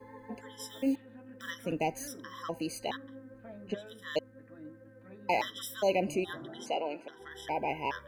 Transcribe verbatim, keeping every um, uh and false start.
I think that's a healthy step. Just, I feel like I'm too settling for the job I have.